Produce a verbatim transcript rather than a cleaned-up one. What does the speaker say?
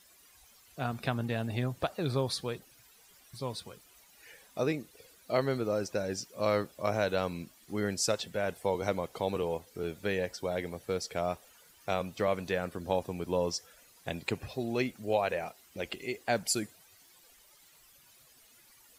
um, coming down the hill. But it was all sweet. It was all sweet. I think I remember those days. I I had um we were in such a bad fog. I had my Commodore, the V X wagon, my first car, um, driving down from Hawthorn with Loz, and complete whiteout, like it, absolute